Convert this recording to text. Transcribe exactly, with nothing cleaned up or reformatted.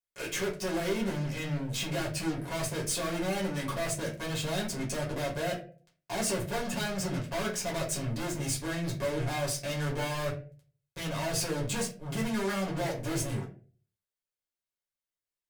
a trip delayed, and, and she got to cross that starting line and then cross that finish line, so we talked about that. Also, fun times in the parks. How about some Disney Springs, Boathouse, Hangar Bar, and also just getting around Walt Disney.